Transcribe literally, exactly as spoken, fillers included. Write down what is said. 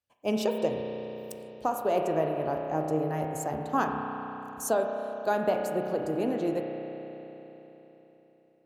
and shifting. Plus we're activating our D N A at the same time. So going back to the collective energy, the